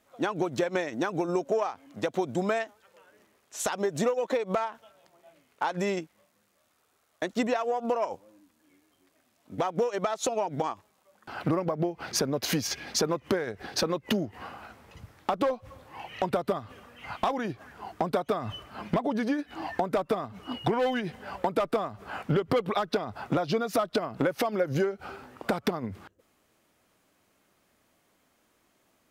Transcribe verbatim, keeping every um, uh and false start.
nyango jeme nyango lokoa depo dume sa me dilo ke ba adi enkibi awo bro Gbagbo eba son gban. Laurent Gbagbo, c'est notre fils, c'est notre père, c'est notre tout. Ato, on t'attend. Aouri, on t'attend. Makou Didi, on t'attend. Goroui, on t'attend. Le peuple attend, la jeunesse attend, les femmes, les vieux t'attendent.